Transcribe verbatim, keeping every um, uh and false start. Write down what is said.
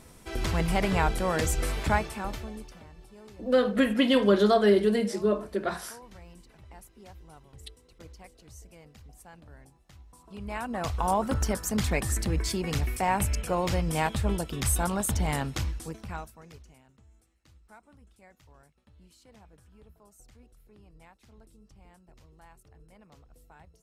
When heading outdoors, try California Tan. 那毕毕竟我知道的也就那几个吧，对吧？ You now know all the tips and tricks to achieving a fast, golden, natural-looking sunless tan with California Tan. Properly cared for, you should have a beautiful, streak-free and natural-looking tan that will last a minimum of five to